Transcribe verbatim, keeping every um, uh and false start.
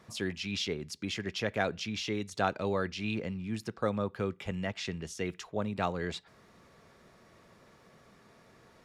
G-Shades. Be sure to check out g shades dot org and use the promo code CONNECTION to save twenty dollars.